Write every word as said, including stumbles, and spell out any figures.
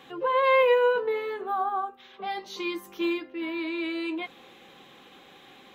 where you belong, and she's keeping